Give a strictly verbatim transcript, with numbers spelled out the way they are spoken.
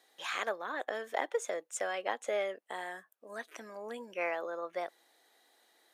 we had a lot of episodes, so I got to uh, let them linger a little bit.